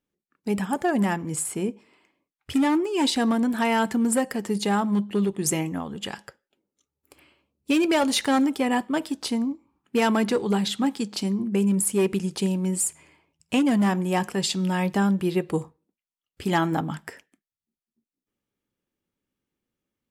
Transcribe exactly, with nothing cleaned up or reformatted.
Ve daha da önemlisi, planlı yaşamanın hayatımıza katacağı mutluluk üzerine olacak. Yeni bir alışkanlık yaratmak için, bir amaca ulaşmak için benimseyebileceğimiz en önemli yaklaşımlardan biri bu. Planlamak.